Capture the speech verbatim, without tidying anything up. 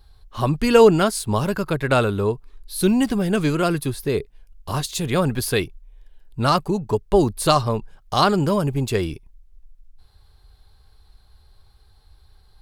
హంపీలో ఉన్న స్మారక కట్టడాలలో సున్నితమైన వివరాలు చూస్తే ఆశ్చర్యం అనిపిస్తాయి, నాకు గొప్ప ఉత్సాహం, ఆనందం అనిపించాయి.